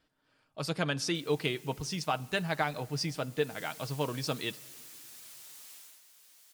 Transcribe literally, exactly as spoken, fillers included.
Og så kan man se, okay, hvor præcis var den den her gang, og hvor præcis var den den her gang. Og så får du ligesom et,